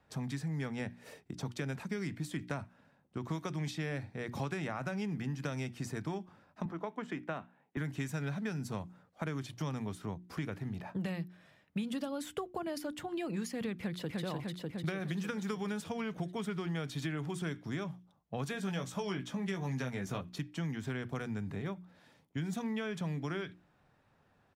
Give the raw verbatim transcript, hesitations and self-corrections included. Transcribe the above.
정치 생명에 적지 않은 타격을 입힐 수 있다. 또 그것과 동시에 거대 야당인 민주당의 기세도 한풀 꺾을 수 있다. 이런 계산을 하면서 화력을 집중하는 것으로 풀이가 됩니다. 네. 민주당은 수도권에서 총력 유세를 펼쳤죠. 펼쳐, 펼쳐, 펼쳐, 네, 민주당 지도부는 서울 곳곳을 돌며 지지를 호소했고요. 어제 저녁 서울 청계광장에서 집중 유세를 벌였는데요. 윤석열 정부를